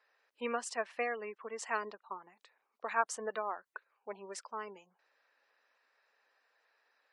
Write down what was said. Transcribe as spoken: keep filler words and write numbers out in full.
He must have fairly put his hand upon it, perhaps in the dark, when he was climbing.